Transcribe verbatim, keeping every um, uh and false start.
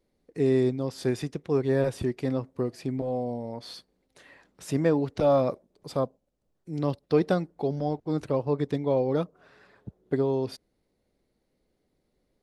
Eh, no sé si te podría decir que en los próximos... Sí me gusta, o sea, no estoy tan cómodo con el trabajo que tengo ahora, pero